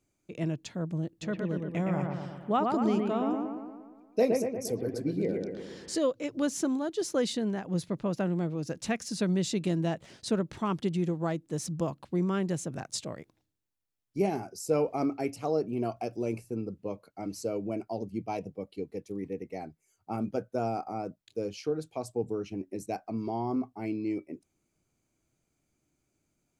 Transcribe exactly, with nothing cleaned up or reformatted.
in a turbulent, turbulent era. Welcome, Nico. Thanks. It's so great to be here. So it was some legislation that was proposed, I don't remember, was it Texas or Michigan, that sort of prompted you to write this book. Remind us of that story. Yeah, so um, I tell it, you know, at length in the book. Um, so when all of you buy the book, you'll get to read it again. Um, but the uh, the shortest possible version is that a mom I knew in